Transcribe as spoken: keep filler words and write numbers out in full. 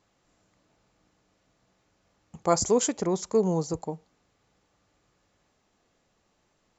послушать русскую музыку